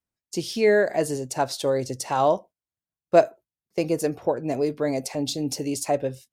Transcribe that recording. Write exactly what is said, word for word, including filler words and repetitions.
to hear, as is a tough story to tell, but I think it's important that we bring attention to these type of